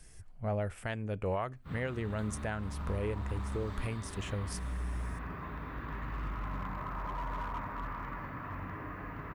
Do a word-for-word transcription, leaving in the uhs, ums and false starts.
while our friend the dog merely runs down his prey and takes little pains to show us